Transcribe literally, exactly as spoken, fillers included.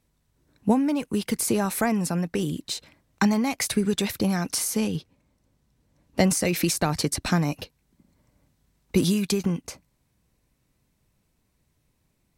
One minute we could see our friends on the beach, and the next we were drifting out to sea. Then Sophie started to panic. But you didn't.